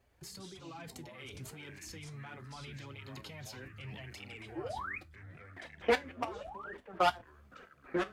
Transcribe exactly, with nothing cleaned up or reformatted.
still be alive today if we had the same amount of money donated to cancer in nineteen eighty-one.